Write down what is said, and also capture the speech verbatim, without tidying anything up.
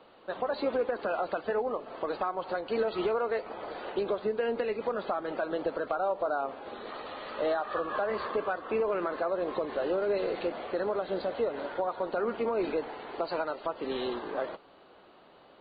Mejor ha sido fíjate, hasta, hasta el cero uno, porque estábamos tranquilos y yo creo que inconscientemente el equipo no estaba mentalmente preparado para eh, afrontar este partido con el marcador en contra. Yo creo que, que tenemos la sensación, juegas contra el último y que vas a ganar fácil y